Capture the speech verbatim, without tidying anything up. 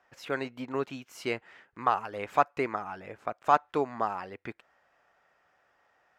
di notizie male, fatte male, fa- fatto male, più